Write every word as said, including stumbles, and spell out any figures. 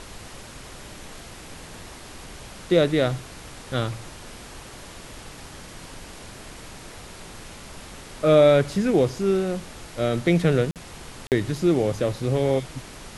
对啊，对啊，嗯。呃，其实我是呃槟城人，对，就是我小时候